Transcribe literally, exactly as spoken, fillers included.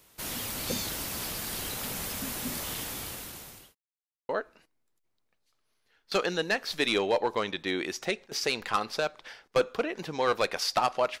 So in the next video, what we're going to do is take the same concept, but put it into more of like a stopwatch